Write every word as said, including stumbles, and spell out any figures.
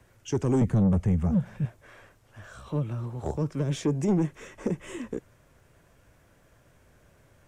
שתלוי כאן בתיבה. לכל הרוחות והשדים.